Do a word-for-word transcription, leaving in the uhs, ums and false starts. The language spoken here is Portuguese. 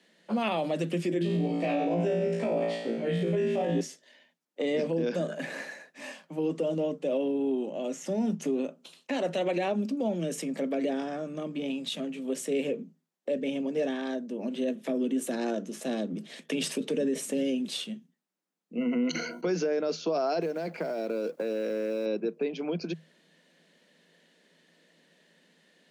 Mal, mas eu prefiro de boa, cara. Londres é muito caótico, mas depois a gente fala disso. É, voltando, voltando ao, ao, ao assunto, cara, trabalhar é muito bom, né? Assim, trabalhar num ambiente onde você é bem remunerado, onde é valorizado, sabe? Tem estrutura decente. Uhum. Pois é, e na sua área, né, cara, é, depende muito de